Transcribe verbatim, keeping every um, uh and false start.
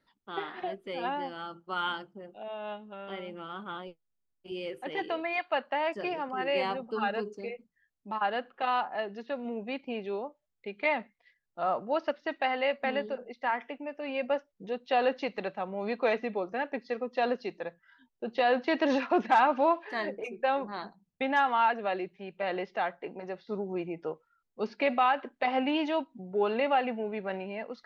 हाँ सही हाँ जवाब, बाघ। हाँ अरे हाँ। वाह, हाँ ये अच्छा, सही है। तुम्हें ये पता है कि चलो ठीक है, हमारे जो अब तुम भारत पूछो। के भारत का अ, जो जो मूवी थी जो, ठीक है, अ, वो सबसे पहले पहले तो हम्म। स्टार्टिंग में तो ये बस जो चलचित्र था, मूवी को ऐसे ही बोलते हैं ना, पिक्चर को चलचित्र। तो चलचित्र जो था वो चल ठीक, एकदम हाँ। बिना आवाज वाली थी पहले स्टार्टिंग में जब शुरू हुई थी। तो उसके बाद पहली जो बोलने वाली मूवी बनी है,